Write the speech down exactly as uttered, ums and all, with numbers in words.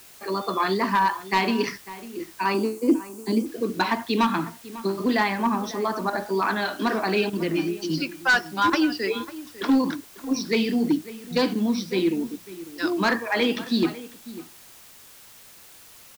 الله طبعا لها تاريخ. هاي لسه كنت بحكي معها بقول لها يا مها ما شاء الله تبارك الله انا مر علي مدربين شيك فاطمه اي شيء روبي مش زي روبي جد مش زي روبي مروا علي كثير